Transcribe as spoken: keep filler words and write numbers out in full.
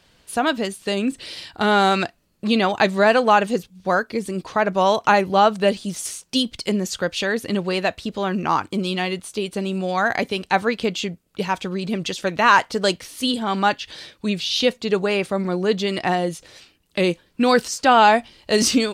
some of his things. Um, you know, I've read a lot of his work is incredible. I love that he's steeped in the scriptures in a way that people are not in the United States anymore. I think every kid should have to read him just for that, to like see how much we've shifted away from religion as a North Star, as you